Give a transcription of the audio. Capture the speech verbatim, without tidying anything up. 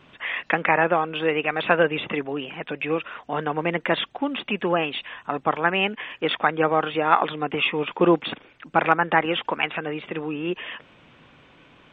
que encara doncs, diguem, s'ha de distribuir, eh, tot just, o en el moment en què es constitueix el Parlament és quan llavors ja els mateixos grups parlamentaris comencen a distribuir